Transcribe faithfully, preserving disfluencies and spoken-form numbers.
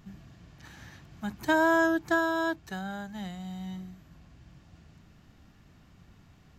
また歌ったね